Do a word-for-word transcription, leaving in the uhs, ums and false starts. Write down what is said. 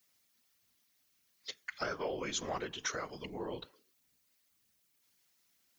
I have always wanted to travel the world.